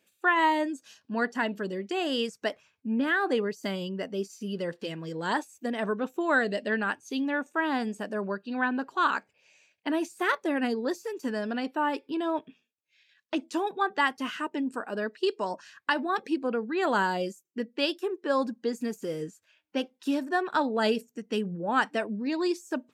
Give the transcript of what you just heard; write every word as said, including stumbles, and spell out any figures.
friends, more time for their days. But now they were saying that they see their family less than ever before, that they're not seeing their friends, that they're working around the clock. And I sat there and I listened to them and I thought, you know, I don't want that to happen for other people. I want people to realize that they can build businesses that give them a life that they want, that really support